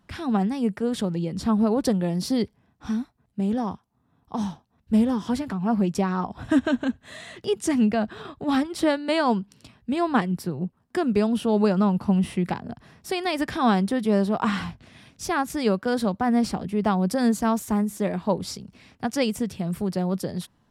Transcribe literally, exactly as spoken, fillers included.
看完那个歌手的演唱会，我整个人是啊没了哦没了，好想赶快回家哦一整个完全没有没有满足，更不用说我有那种空虚感了。所以那一次看完就觉得说，哎，下次有歌手办在小巨蛋，我真的是要三思而后行。那这一次田馥甄，我只能